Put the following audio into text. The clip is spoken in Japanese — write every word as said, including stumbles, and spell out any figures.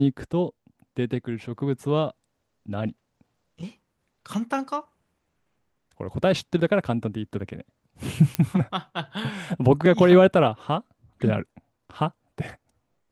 に行くと出てくる植物は何？え、簡単か？これ答え知ってるだから簡単って言っただけね。僕がこれ言われたら、はってなる。はって。